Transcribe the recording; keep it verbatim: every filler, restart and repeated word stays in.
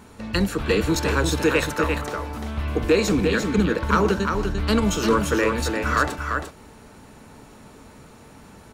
en verpleeghuizen terechtkomen. Op deze manier kunnen we de ouderen en onze zorgverleners hard, hard